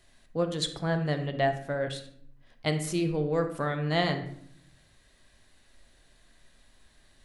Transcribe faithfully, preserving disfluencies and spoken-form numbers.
We'll just clem them to death first, and see who'll work for 'em then.